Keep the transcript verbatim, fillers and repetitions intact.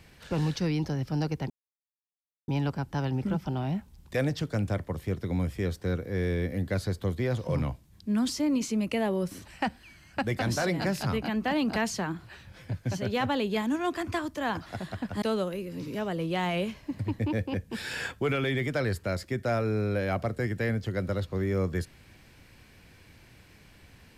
Con mucho viento de fondo que también lo captaba el micrófono, ¿eh? ¿Te han hecho cantar, por cierto, como decía Esther, eh, en casa estos días o no? No sé ni si me queda voz. ¿De cantar o sea, en casa? De cantar en casa. O sea, ya vale ya, no, no, canta otra. Todo, ya vale ya, ¿eh? Bueno, Leire, ¿qué tal estás? ¿Qué tal, aparte de que te hayan hecho cantar, has podido...